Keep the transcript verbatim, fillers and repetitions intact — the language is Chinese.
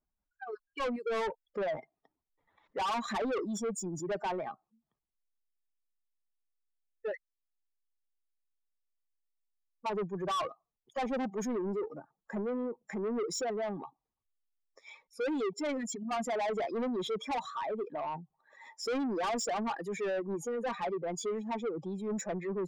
钓鱼钩，对，然后还有一些紧急的干粮。对，那就不知道了。但是它不是永久的，肯定肯定有限量嘛。所以这个情况下来讲，因为你是跳海里了哦，所以你要想法就是你现在在海里边，其实它是有敌军船只会